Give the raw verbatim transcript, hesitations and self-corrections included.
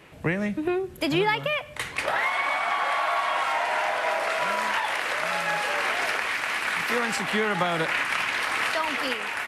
Really? Mm-hmm. Did you like it? I feel insecure about it. Don't be.